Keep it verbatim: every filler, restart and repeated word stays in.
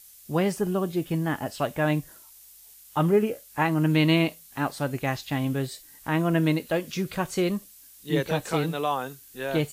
Where's the logic in that? It's like going, I'm really, hang on a minute, outside the gas chambers. Hang on a minute, don't you cut in. Yeah, you don't cut in. in the line. Yeah. Get